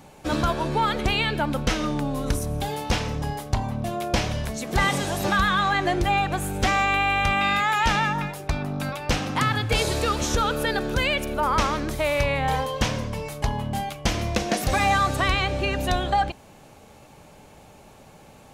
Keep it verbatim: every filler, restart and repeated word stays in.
The mobile one hand on the blues. She flashes a smile and the neighbors stare at a Daisy Duke shorts and a bleach blonde hair. Her spray on tan keeps her looking.